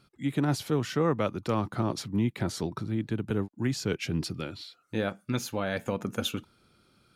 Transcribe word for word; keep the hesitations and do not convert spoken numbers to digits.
You can ask Phil Shaw about the dark arts of Newcastle because he did a bit of research into this. Yeah, and that's why I thought that this was